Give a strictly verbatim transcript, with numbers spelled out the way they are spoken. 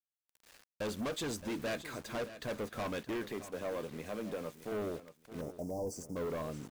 As much as the, that type type of comment irritates the hell out of me, having done a full you know, analysis mode on